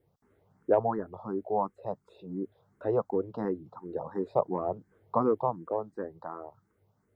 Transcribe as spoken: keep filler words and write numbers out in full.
有冇人去過赤柱體育館嘅兒童遊戲室玩？嗰度乾唔乾淨㗎？